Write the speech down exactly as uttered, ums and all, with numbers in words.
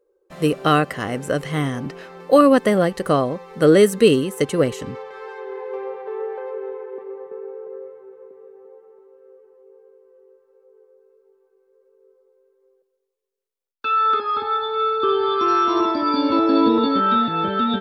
The archives of Hand, or what they like to call the Liz B situation.